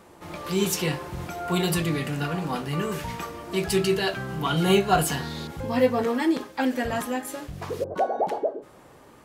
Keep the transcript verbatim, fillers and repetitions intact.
please क्या पहिलोचोटि भेट हुँदा पनि भन्दैनौ एकचोटि त भन्नै पर्छ भरे भनौ न नि अनि त लाज लाग्छ